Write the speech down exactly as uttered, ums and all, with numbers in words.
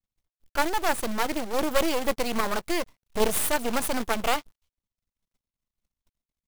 கண்ணதாசன் மாதிரி ஒரு வரி எழுத தெரியுமா உனக்கு? பெருசா விமர்சனம் பண்ற.